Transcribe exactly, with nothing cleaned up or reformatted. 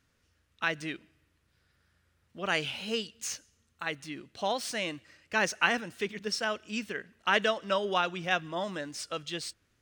I do. What I hate, I do. Paul's saying, guys, I haven't figured this out either. I don't know why we have moments of just